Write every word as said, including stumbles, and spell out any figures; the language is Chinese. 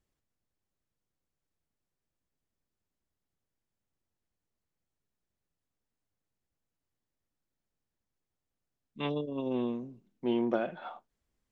嗯，明白。